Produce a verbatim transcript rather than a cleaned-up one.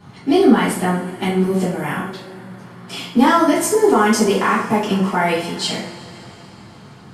Minimize them and move them around. Now let's move on to the ACPAC inquiry feature.